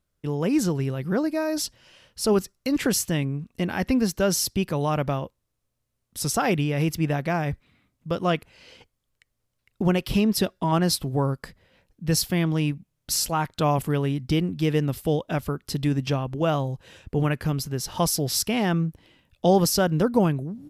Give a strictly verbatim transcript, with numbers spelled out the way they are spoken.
lazily. Like, really, guys? So it's interesting, and I think this does speak a lot about society. I hate to be that guy, but like when it came to honest work, this family slacked off, really didn't give in the full effort to do the job well. But when it comes to this hustle scam, all of a sudden they're going